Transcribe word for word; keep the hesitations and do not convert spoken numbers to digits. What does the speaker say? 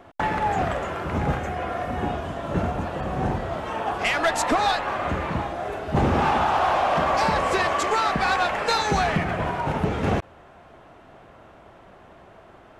Hamrick's caught. Acid drop out of nowhere.